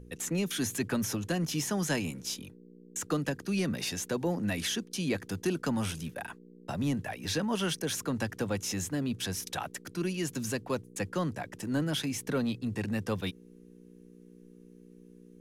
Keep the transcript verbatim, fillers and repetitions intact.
Nie wszyscy konsultanci są zajęci. Skontaktujemy się z Tobą najszybciej jak to tylko możliwe. Pamiętaj, że możesz też skontaktować się z nami przez czat, który jest w zakładce Kontakt na naszej stronie internetowej